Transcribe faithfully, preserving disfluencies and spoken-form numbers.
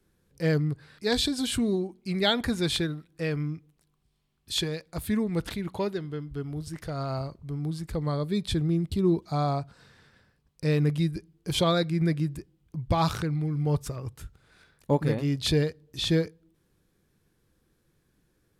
יש איזשהו עניין כזה של, שאפילו מתחיל קודם במוזיקה, במוזיקה מערבית, של מין כאילו, נגיד, אפשר להגיד, נגיד, באך אל מול מוצרט. אוקיי. נגיד, ש...